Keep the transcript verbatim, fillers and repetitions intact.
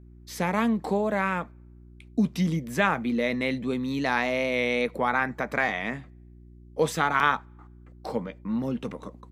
sarà ancora utilizzabile nel duemilaquarantatré? O sarà, come molto,